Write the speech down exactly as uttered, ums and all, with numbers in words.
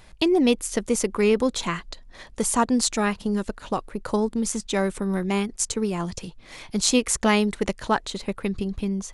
In the midst of this agreeable chat, the sudden striking of a clock recalled Missus Joe from romance to reality, and she exclaimed with a clutch at her crimping pins,